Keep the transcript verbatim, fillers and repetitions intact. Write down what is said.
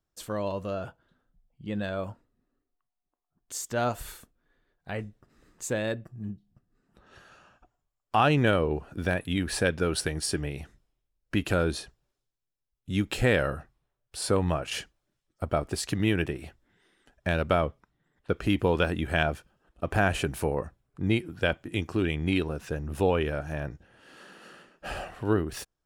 for all the, you know, stuff I said. I know that you said those things to me because you care so much about this community and about the people that you have a passion for, ne- that including Neelith and Voya and Ruth.